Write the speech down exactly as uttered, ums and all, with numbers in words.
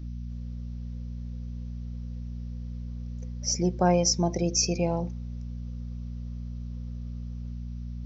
слепая смотреть сериал